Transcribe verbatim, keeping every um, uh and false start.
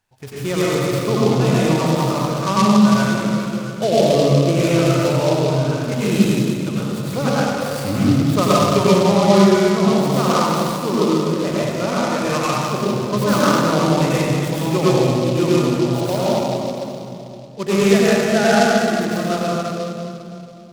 Det hela historien handlar om det av Kristus verk. Så att de har ju någonstans full relation och sen någonting som de i grund och har. Och det är där